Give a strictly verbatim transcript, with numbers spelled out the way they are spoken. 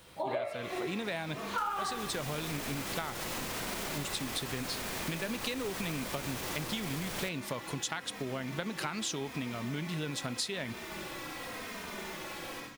i hvert fald for indeværende, og ser ud til at holde en, en klar positiv tendens. Men hvad med genåbningen og den angivelige nye plan for kontaktsporing? Hvad med grænseåbninger og myndighedernes håndtering?